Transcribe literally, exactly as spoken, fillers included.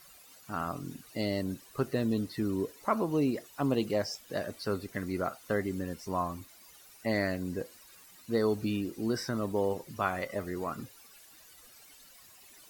um, and put them into probably, I'm going to guess that episodes are going to be about thirty minutes long, and they will be listenable by everyone.